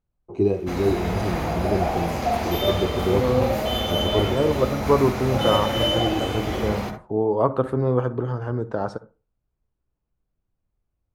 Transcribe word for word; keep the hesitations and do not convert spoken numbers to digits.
كده ازاي الناس اللي عندنا كانت بتحب الخضروات فافتكرت. أيوة بحب برضه الفيلم بتاع أحمد حلمي بتاع زكي شان، وأكتر فيلم بحبه لأحمد حلمي بتاع عسل.